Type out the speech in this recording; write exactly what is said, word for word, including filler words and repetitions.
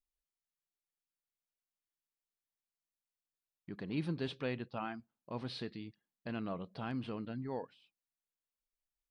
You can even display the time of a city in another time zone than yours.